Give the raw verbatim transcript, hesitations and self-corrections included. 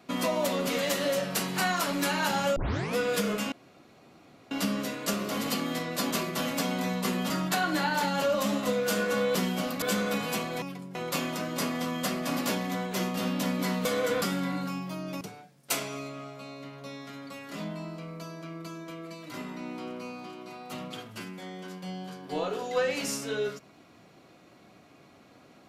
What a waste of